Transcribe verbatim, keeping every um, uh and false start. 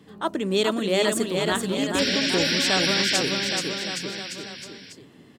a primeira mulher a se tornar líder do povo Chavante.